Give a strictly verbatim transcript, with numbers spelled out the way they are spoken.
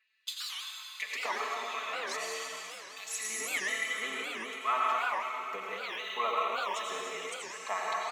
Katika asilimia nyingi watu hupenda kula pamoja zaidi ya kata.